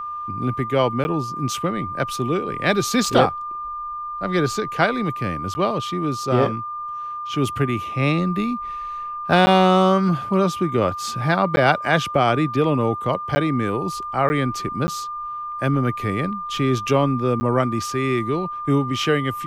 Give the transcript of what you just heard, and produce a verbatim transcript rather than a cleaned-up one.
Olympic gold medals in swimming, absolutely, and a sister. Yep. Don't forget a sister, Kaylee McKean as well. She was um, yep. she was pretty handy. Um, what else we got? How about Ash Barty, Dylan Alcott, Paddy Mills, Arian Titmus, Emma McKeon. Cheers, John the Morundi Sea Eagle, who will be sharing a few